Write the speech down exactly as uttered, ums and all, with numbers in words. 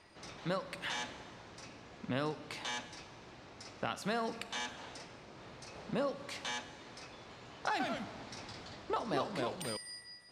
Milk. Milk. That's milk. Milk. Oh, not milk. Milk, milk.